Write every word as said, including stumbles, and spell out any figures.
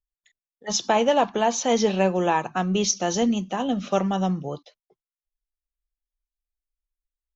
L'espai de la plaça és irregular amb vista zenital en forma d'embut.